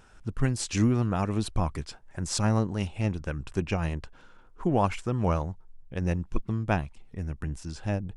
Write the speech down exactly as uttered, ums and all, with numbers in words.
The prince drew them out of his pocket and silently handed them to the giant, who washed them well and then put them back in the prince's head.